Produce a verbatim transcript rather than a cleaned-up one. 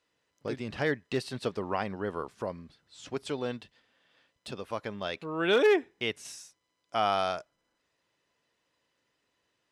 Like the entire distance of the Rhine River from Switzerland to the fucking like. Really? It's uh.